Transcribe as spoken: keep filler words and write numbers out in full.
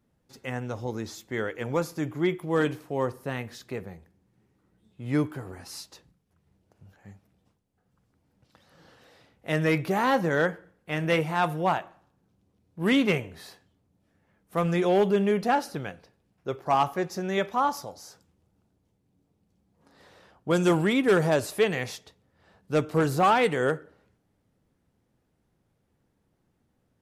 and the Holy Spirit. And what's the Greek word for thanksgiving? Eucharist. Okay. And they gather and they have what? Readings from the Old and New Testament, the prophets and the apostles. When the reader has finished, the presider